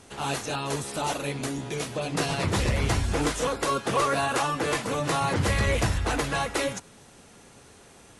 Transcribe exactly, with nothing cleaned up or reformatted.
आ जाओ सारे मूड बना के, पूछो तो थोड़ा राउंड घुमा के अन्ना के